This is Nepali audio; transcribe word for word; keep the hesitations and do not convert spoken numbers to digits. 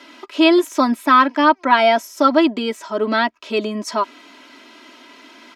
खेल संसारका प्राय सबै देशहरूमा खेलिन्छ।